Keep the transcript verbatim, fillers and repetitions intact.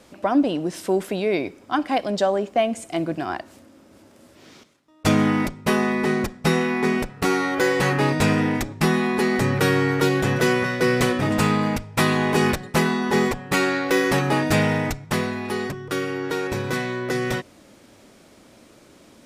Brumby with Fool For You. I'm Caitlin Jolly, thanks and good night.